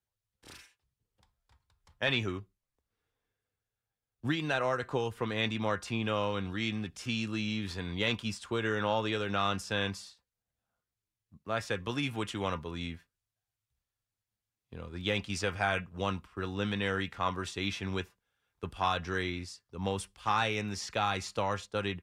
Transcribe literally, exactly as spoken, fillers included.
Anywho, reading that article from Andy Martino and reading the tea leaves and Yankees Twitter and all the other nonsense, like I said, believe what you want to believe. You know, the Yankees have had one preliminary conversation with the Padres, the most pie-in-the-sky, star-studded